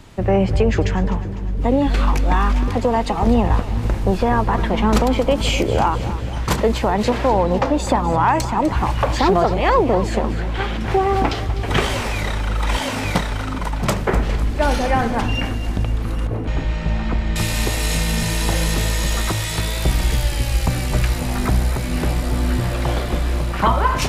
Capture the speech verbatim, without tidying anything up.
也被金属穿透。等你好了，他就来找你了。你先要把腿上的东西给取了，等取完之后，你可以想玩、想跑、想怎么样都行。哇！让一下，让一下。 好了。